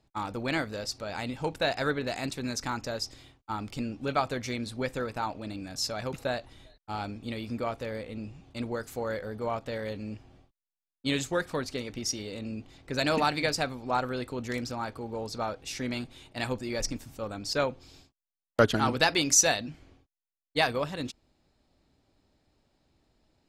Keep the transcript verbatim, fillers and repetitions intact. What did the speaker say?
uh, the winner of this. But I hope that everybody that entered in this contest um, can live out their dreams with or without winning this. So I hope that um, you know, you can go out there and, and work for it, or go out there and, you know, just work towards getting a P C. And because I know a lot of you guys have a lot of really cool dreams and a lot of cool goals about streaming, and I hope that you guys can fulfill them. So uh, with that being said, yeah, go ahead and